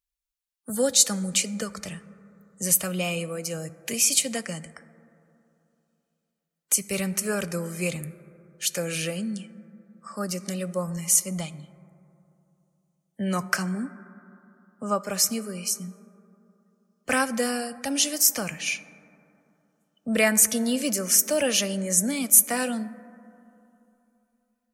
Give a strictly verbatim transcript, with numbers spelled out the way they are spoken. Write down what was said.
Вот что мучит доктора, заставляя его делать тысячу догадок. Теперь он твердо уверен, что Женни ходит на любовное свидание. Но к кому? Вопрос не выяснен. Правда, там живет сторож. Брянский не видел сторожа и не знает, стар он